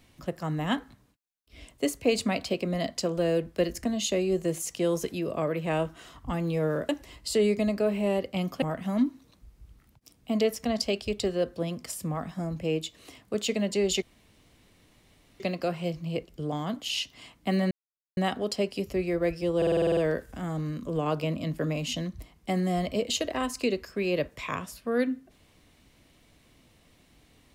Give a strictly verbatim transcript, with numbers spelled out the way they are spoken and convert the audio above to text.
Click on that. This page might take a minute to load, but it's going to show you the skills that you already have on your, so you're going to go ahead and click Smart Home, and it's going to take you to the blank Smart Home page. What you're going to do is you're going to go ahead and hit Launch, and then that will take you through your regular um, login information, and then it should ask you to create a password.